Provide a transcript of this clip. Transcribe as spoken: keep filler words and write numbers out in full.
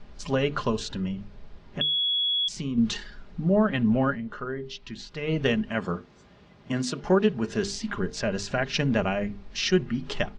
lay close to me, and seemed more and more encouraged to stay than ever, and supported with a secret satisfaction that I should be kept.